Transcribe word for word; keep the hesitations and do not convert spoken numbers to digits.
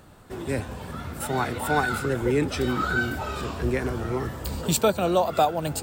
Yeah, fighting, fighting for every inch and, and, and getting over the line. You've spoken a lot about wanting to